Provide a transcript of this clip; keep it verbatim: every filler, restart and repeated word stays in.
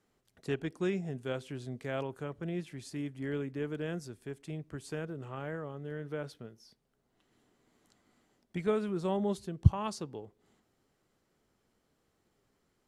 Typically, investors in cattle companies received yearly dividends of fifteen percent and higher on their investments. Because it was almost impossible